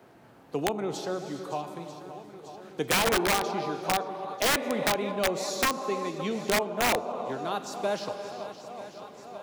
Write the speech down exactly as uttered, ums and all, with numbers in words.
the woman who served you coffee, the guy who washes your car. Everybody knows something that you don't know. You're not special.